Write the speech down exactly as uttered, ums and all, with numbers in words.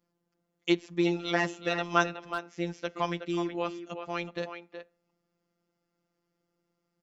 It's been less than a month since the committee was appointed.